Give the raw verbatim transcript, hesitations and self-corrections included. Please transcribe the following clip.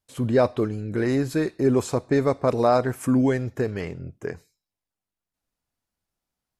studiato l'inglese e lo sapeva parlare fluentemente.